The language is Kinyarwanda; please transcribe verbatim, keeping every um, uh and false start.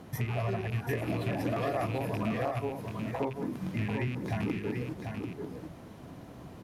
abaramugize amashyaka abaraho baboneraho ko ibirori bitangiye